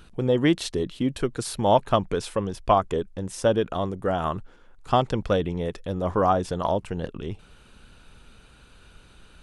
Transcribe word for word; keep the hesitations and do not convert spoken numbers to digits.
When they reached it, Hugh took a small compass from his pocket and set it on the ground, contemplating it and the horizon alternately.